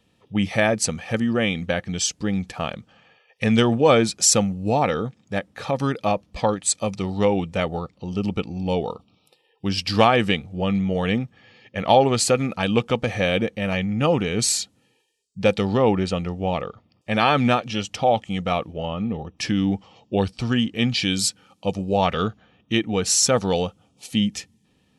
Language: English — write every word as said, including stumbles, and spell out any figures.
We had some heavy rain back in the springtime, and there was some water that covered up parts of the road that were a little bit lower. Was driving one morning, and all of a sudden I look up ahead and I notice that the road is underwater. And I'm not just talking about one or two or three inches of water. It was several feet